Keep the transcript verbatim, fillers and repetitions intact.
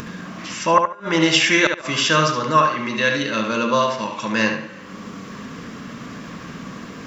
Foreign Ministry officials were not immediately available for comment.